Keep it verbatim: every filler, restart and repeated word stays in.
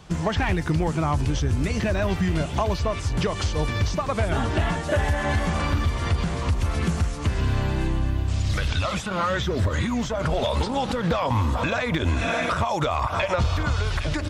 Waarschijnlijk morgenavond tussen negen en elf uur met alle stadsjocks op Stad F M. Met luisteraars over heel Zuid-Holland, Rotterdam, Leiden, Gouda en natuurlijk de